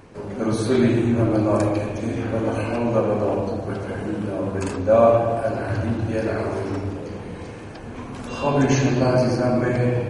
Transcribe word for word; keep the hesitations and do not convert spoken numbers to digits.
برسله وملائكته ولا حول ولا قوة إلا بالله العلی العظیم. خب انشاءالله عزیزان به